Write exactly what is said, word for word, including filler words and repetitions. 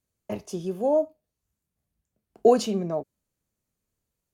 Его очень много.